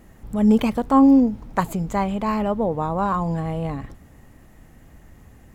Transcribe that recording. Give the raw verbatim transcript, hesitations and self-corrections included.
วันนี้แกก็ต้องตัดสินใจให้ได้แล้วบอกว่าว่าเอาไงอ่ะ